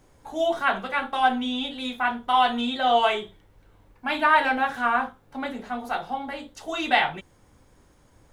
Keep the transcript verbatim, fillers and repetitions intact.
คู่ค่ะหนูต้องการตอนนี้รีฟันตอนนี้เลยไม่ได้แล้วนะคะทำไมถึงทำความสะอาดห้องได้ชุยแบบนี้